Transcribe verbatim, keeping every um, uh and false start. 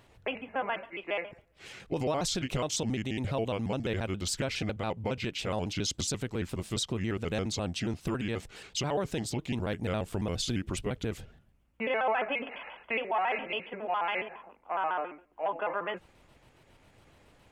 Thank you so much, Speaker. Well, the last City Council meeting held on Monday had a discussion about budget challenges specifically for the fiscal year that ends on June thirtieth. So how are things looking right now from a city perspective? You know, I think statewide, nationwide, um, all governments